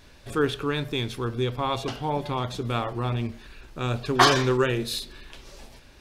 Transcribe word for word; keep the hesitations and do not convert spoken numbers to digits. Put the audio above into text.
First Corinthians, where the Apostle Paul talks about running uh, to win the race.